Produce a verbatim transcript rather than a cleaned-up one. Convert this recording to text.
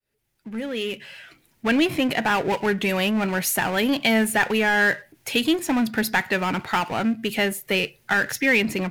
Really, when we think about what we're doing when we're selling is that we are taking someone's perspective on a problem because they are experiencing a